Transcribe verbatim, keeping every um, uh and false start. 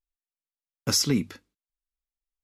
Asleep.